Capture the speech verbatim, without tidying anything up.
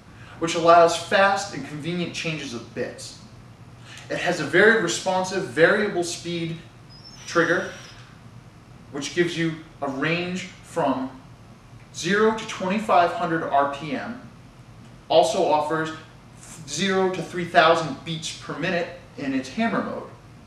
which allows fast and convenient changes of bits. It has a very responsive variable speed trigger, which gives you a range from zero to twenty-five hundred R P M. Also offers zero to three thousand beats per minute in its hammer mode.